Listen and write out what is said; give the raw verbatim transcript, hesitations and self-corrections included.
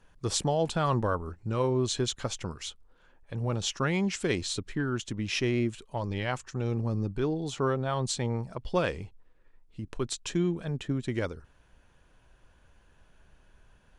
The small-town barber knows his customers, and when a strange face appears to be shaved on the afternoon when the bills are announcing a play, he puts two and two together.